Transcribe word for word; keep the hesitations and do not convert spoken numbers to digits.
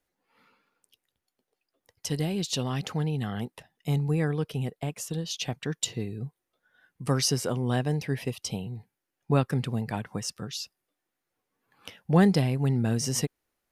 Today is July twenty-ninth, and we are looking at Exodus chapter two, verses eleven through fifteen. Welcome to When God Whispers. One day when Moses